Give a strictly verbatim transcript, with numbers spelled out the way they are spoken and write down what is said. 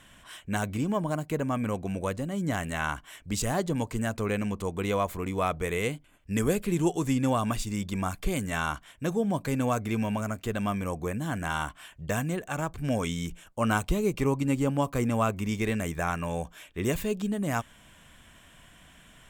na ngiri ĩmwe magana kenda ma mĩrongo mũgwanja na inyanya mbica ya Jomo Kenyatta ũrĩa nĩ mũtongoria wa bũrũri wa mbere nĩ wekĩrirwo ũthiũ-inĩ wa maciringi ma Kenya. Naguo mwaka-inĩ wa ngiri ĩmwe magana kenda ma mĩrongo ĩnana Daniel Arap Moi onake agĩkĩrwo nginyagia mwaka-inĩ wa ngiri igĩrĩ na ithano rĩrĩa bengi nene ya